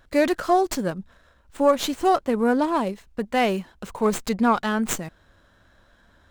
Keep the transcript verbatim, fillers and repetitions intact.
Gerda called to them, for she thought they were alive, but they, of course, did not answer.